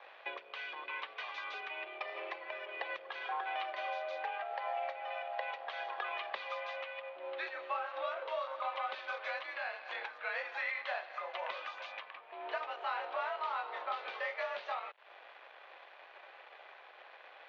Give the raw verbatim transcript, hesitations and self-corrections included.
Down the side where life is bound to take a chance.